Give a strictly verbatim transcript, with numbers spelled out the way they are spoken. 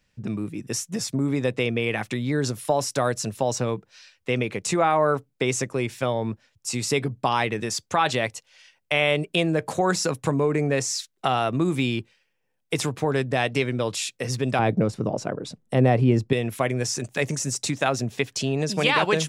the movie. This this movie that they made after years of false starts and false hope. They make a two-hour, basically, film to say goodbye to this project. And in the course of promoting this uh, movie, it's reported that David Milch has been diagnosed with Alzheimer's and that he has been fighting this, I think, since two thousand fifteen is when yeah, he got which